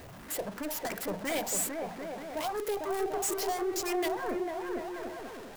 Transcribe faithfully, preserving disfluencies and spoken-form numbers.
So the prospect of this, why would they be able to turn to now?